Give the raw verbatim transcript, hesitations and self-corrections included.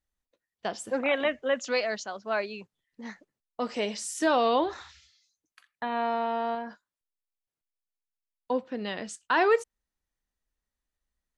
That's the okay. Let, let's rate ourselves. What are you? Okay, so uh openness, I would